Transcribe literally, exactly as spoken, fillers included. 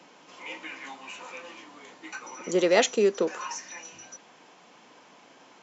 деревяшки ютуб